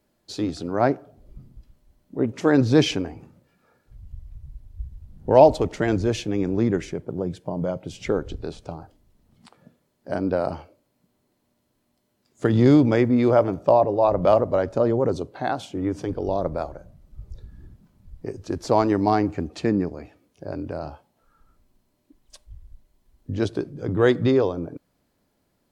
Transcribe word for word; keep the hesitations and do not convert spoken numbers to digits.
season, right? We're transitioning. We're also transitioning in leadership at Lakes Palm Baptist Church at this time. And uh, for you, maybe you haven't thought a lot about it, but I tell you what, as a pastor, you think a lot about it. It's, it's on your mind continually, and uh, just a, a great deal. And